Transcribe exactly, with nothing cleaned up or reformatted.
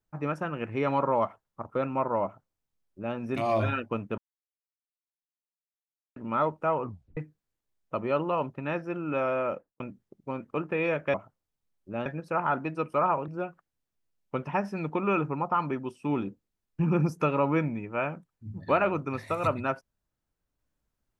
دي مثلا غير هي مره واحده، حرفيا مره واحده. لا نزلت اه. بقى كنت معاه وبتاع وقلت إيه، طب يلا قمت نازل. آه، كنت كنت قلت ايه كده، لا أنا نفسي رايح على البيتزا بصراحه. قلت كنت حاسس ان كل اللي في المطعم بيبصوا لي مستغربيني، فاهم؟ وانا كنت مستغرب نفسي.